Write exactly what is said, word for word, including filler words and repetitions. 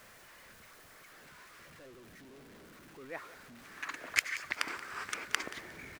滚量。